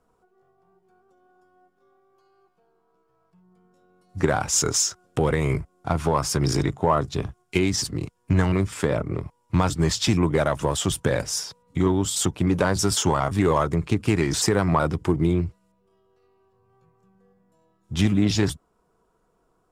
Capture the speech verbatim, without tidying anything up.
Graças, porém, à vossa misericórdia, eis-me, não no inferno, mas neste lugar a vossos pés, e ouço que me dais a suave ordem que quereis ser amado por mim. Diliges.